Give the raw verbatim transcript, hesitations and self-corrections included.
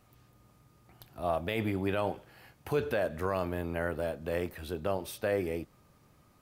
Uh, maybe we don't put that drum in there that day because it don't stay eight.